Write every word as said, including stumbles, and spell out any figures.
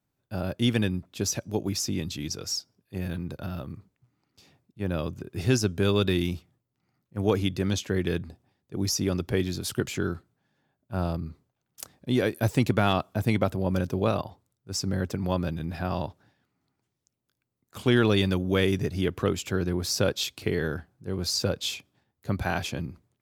uh, even in just what we see in Jesus, and um, you know, the, his ability and what he demonstrated that we see on the pages of Scripture. Um, yeah, I think about I think about the woman at the well, the Samaritan woman, and how clearly in the way that he approached her, there was such care, there was such compassion,